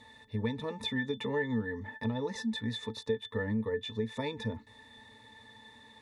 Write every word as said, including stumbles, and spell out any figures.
He went on through the drawing room, and I listened to his footsteps growing gradually fainter.